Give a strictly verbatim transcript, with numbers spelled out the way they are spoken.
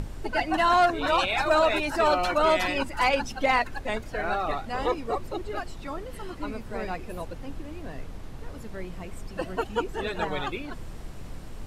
No, not twelve years old, twelve years age gap. Thanks very much. No, Rob, would you like to join us on the I'm afraid I cannot, but thank you anyway. That was a very hasty refusal. You don't know when it is.